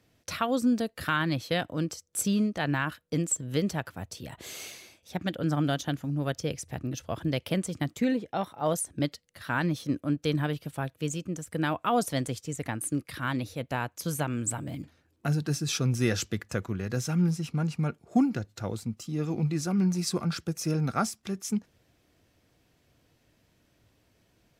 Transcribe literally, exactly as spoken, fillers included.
tausende Kraniche und ziehen danach ins Winterquartier. Ich habe mit unserem Deutschlandfunk Nova Tierexperten gesprochen. Der kennt sich natürlich auch aus mit Kranichen. Und den habe ich gefragt, wie sieht denn das genau aus, wenn sich diese ganzen Kraniche da zusammensammeln? Also das ist schon sehr spektakulär. Da sammeln sich manchmal hunderttausend Tiere und die sammeln sich so an speziellen Rastplätzen.